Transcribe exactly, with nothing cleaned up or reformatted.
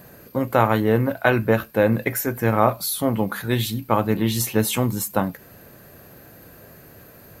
Ontarienne, albertaine, et cetera sont donc régies par des législations distinctes.